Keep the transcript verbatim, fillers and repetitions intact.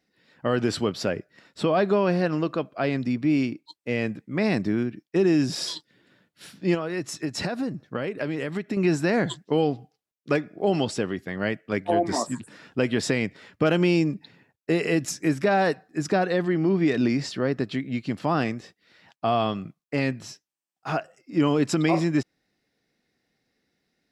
or this website. So I go ahead and look up I M D B, and man, dude, it is, you know, it's it's heaven, right? I mean, everything is there. Well, like almost everything, right? Like you're just, like you're saying. But I mean, it, it's it's got it's got every movie at least, right, that you you can find, um, and uh, you know, it's amazing oh. to.